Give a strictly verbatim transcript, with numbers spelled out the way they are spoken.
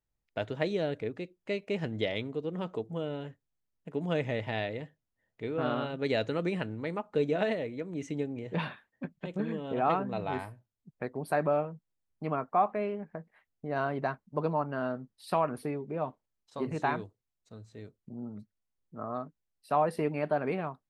Tại tôi thấy ờ, kiểu cái cái cái hình dạng của tụi nó cũng ờ, nó cũng hơi hề hề á, kiểu ờ, bây giờ tụi nó biến thành máy móc cơ giới rồi, giống như siêu nhân vậy. Thấy cũng Thì ờ, thấy đó cũng là thì, lạ. thì cũng cyber, nhưng mà có cái ờ, gì ta, Pokemon uh, Sword and Shield biết không? Son Vậy thứ tám. siêu, son siêu. Ừ. Đó, Sword and Shield nghe tên là biết không?